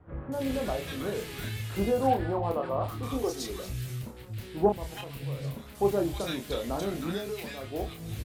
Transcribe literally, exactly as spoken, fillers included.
하나님의 말씀을 그대로 인용하다가 쓰신 것입니다. 두 번 반복하신 거예요. 호자 이 장 육 절 나는 은혜를 원하고